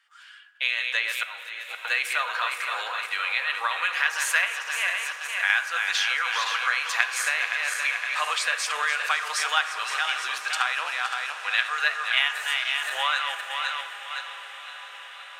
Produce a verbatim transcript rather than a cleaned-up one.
And they felt, they felt comfortable in doing it, and Roman has a say. As of this year, Roman Reigns had a say. We published that story on Fightful Select. When will he lose the title? Whenever that F he won.